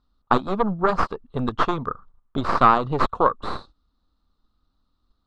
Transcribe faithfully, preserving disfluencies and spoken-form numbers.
I even rested in the chamber beside his corpse.